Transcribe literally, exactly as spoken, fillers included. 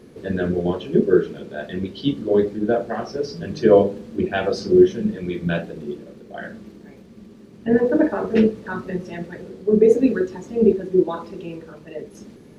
and then we'll launch a new version of that. And we keep going through that process until we have a solution and we've met the need of the buyer. Right. And then from a confidence, confidence standpoint, we're basically we're testing because we want to gain confidence